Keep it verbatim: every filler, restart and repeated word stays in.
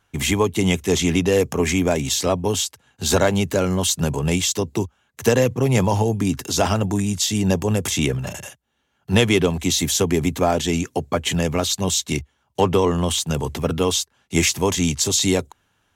V životě někteří lidé prožívají slabost, zranitelnost nebo nejistotu, které pro ně mohou být zahanbující nebo nepříjemné. Nevědomky si v sobě vytvářejí opačné vlastnosti, odolnost nebo tvrdost, jež tvoří cosi jak